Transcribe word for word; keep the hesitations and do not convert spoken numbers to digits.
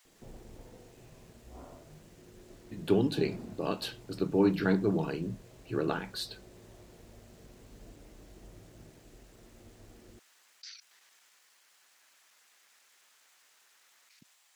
Daunting, but as the boy drank the wine, he relaxed.